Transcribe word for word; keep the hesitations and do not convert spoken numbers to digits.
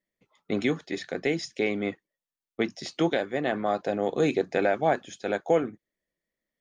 ning juhtis ka teist geimi, võttis tugev Venemaa tänu õigetele vahetustele kolm